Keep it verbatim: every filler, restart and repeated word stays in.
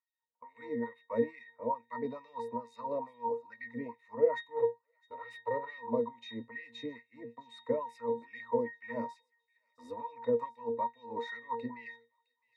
Выиграв пари, он победоносно заламывал на бекрень фуражку, расправлял могучие плечи и пускался в лихой пляс. Звонко топал по полу широкими,